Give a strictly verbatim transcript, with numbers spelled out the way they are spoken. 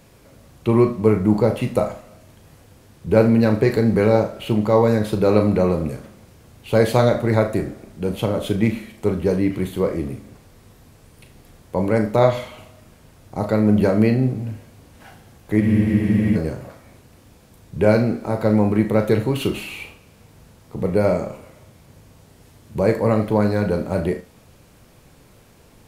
turut berduka cita dan menyampaikan bela sungkawa yang sedalam-dalamnya. Saya sangat prihatin dan sangat sedih terjadi peristiwa ini. Pemerintah akan menjamin kehidupannya dan akan memberi perhatian khusus kepada baik orang tuanya dan adik.